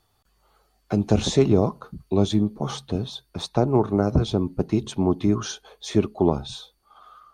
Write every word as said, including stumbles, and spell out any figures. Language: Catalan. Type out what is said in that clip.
En tercer lloc, les impostes estan ornades amb petits motius circulars.